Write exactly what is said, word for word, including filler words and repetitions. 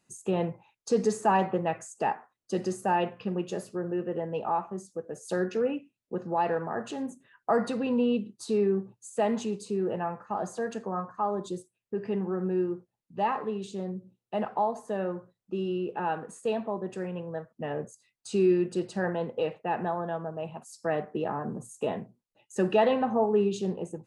skin to decide the next step, to decide, can we just remove it in the office with a surgery with wider margins, or do we need to send you to an onco- a surgical oncologist who can remove that lesion and also the um, sample the draining lymph nodes to determine if that melanoma may have spread beyond the skin. So getting the whole lesion is a